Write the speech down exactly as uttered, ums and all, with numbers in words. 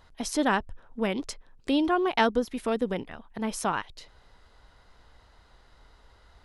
I stood up, went, leaned on my elbows before the window, and I saw it.